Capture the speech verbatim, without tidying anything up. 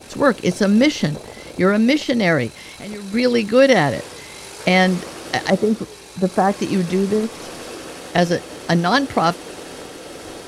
It's work. It's a mission. You're a missionary, and you're really good at it. And I think the fact that you do this as a, a nonprofit